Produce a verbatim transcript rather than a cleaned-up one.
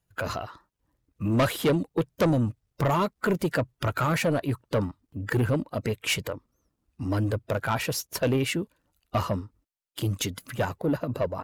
कः मह्यम् उत्तमं प्राकृतिकप्रकाशनयुक्तं गृहम् अपेक्षितम्। मन्दप्रकाशस्थलेषु अहं किञ्चित् व्याकुलः भवामि।